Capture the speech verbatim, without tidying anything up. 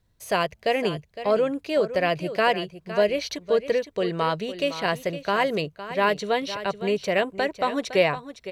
सातकर्णी और उनके उत्तराधिकारी वशिष्ठ पुत्र पुलमावी के शासनकाल में राजवंश अपने चरम पर पहुँच गया।